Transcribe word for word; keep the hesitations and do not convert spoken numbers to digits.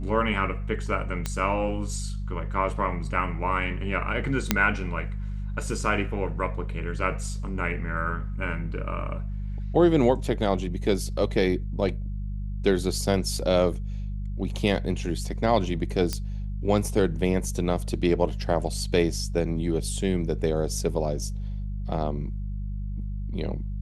learning how to fix that themselves could like cause problems down the line. And yeah, I can just imagine like a society full of replicators. That's a nightmare. And uh or even warp technology, because okay, like there's a sense of we can't introduce technology because once they're advanced enough to be able to travel space, then you assume that they are a civilized um you know